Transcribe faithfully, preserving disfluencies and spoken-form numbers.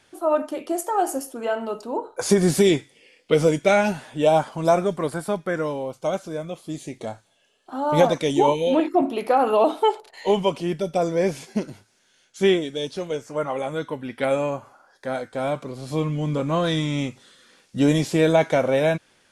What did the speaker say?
Por favor, ¿qué, qué estabas estudiando tú? Sí, sí, sí. Pues ahorita ya un largo proceso, pero estaba estudiando física. Fíjate Ah, que yo uh, muy complicado. un poquito tal vez. Sí, de hecho, pues bueno, hablando de complicado, ca- cada, proceso es un mundo, ¿no? Y yo inicié la carrera